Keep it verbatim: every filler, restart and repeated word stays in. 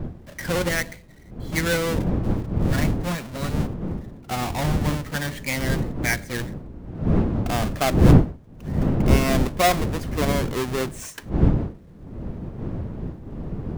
Kodak Hero nine point one uh, all-in-one printer scanner faxer um, copy. And the problem with this printer is it's